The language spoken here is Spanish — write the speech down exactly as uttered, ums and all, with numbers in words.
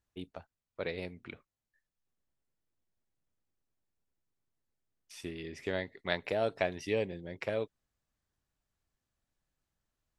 Pipa, por ejemplo. Sí, es que me han, me han quedado canciones, me han quedado